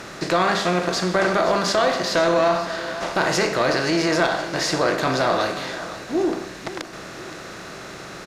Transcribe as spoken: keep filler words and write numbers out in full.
To garnish, I'm going to put some bread and butter on the side. So uh, that is it, guys, as easy as that. Let's see what it comes out like. Woo.